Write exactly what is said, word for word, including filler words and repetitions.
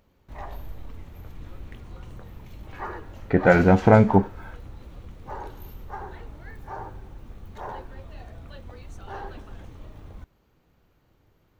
¿Qué tal, Gianfranco?